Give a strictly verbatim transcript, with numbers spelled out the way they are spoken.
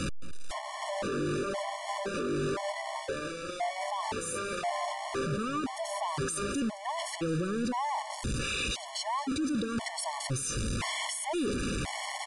Your word to the doctor's office. Safe.